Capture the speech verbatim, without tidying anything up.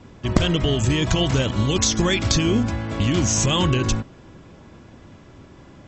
Dependable vehicle that looks great too? You've found it.